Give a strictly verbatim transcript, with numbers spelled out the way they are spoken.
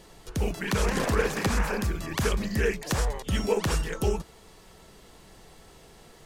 Open all your presents until your tummy aches. You are one year old.